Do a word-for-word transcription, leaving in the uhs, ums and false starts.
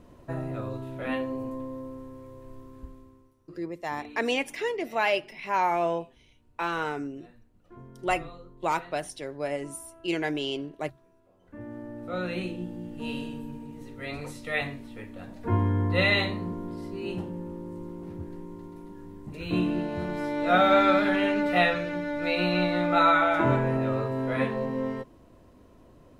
My old friend. Agree with that. I mean, it's kind of like how, um, like Blockbuster was, you know what I mean? Like, for these bring strength redundancy. These don't tempt me, my old friend.